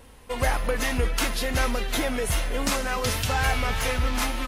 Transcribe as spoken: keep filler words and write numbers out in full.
Rapper in the kitchen, I'm a chemist. And when I was five, my favorite movie